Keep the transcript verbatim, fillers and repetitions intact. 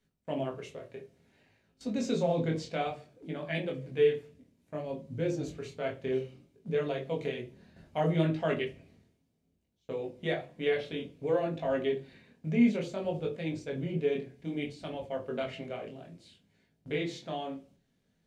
from our perspective. So this is all good stuff. You know, end of the day, from a business perspective, they're like, okay, are we on target? So yeah, we actually were on target. These are some of the things that we did to meet some of our production guidelines based on